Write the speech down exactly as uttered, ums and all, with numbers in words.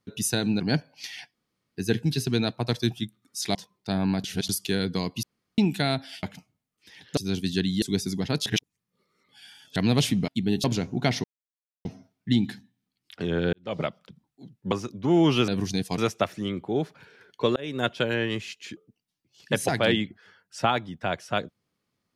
pisałem na mnie. Zerknijcie sobie na patartyfik slash, tam macie wszystkie do opisinka. Tak. To też wiedzieli, jak sugestie zgłaszać. Czekam na wasz feedback i będzie dobrze. Łukaszu, link. Yy, dobra, duży w różnej formie. Zestaw linków. Kolejna część epopei, sagi, sagi tak, sagi.